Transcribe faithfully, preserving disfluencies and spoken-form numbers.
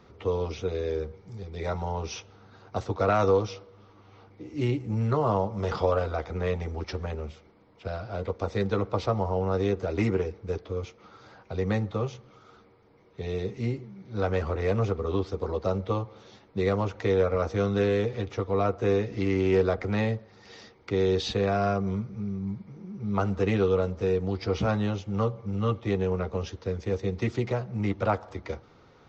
eh, digamos, azucarados, y no mejora el acné ni mucho menos. O sea, a los pacientes los pasamos a una dieta libre de estos alimentos eh, y la mejoría no se produce. Por lo tanto, digamos que la relación del chocolate y el acné, que se ha mantenido durante muchos años, no, no tiene una consistencia científica ni práctica.